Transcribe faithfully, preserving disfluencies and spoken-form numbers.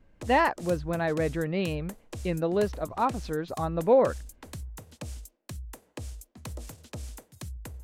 That was when I read your name in the list of officers on the board.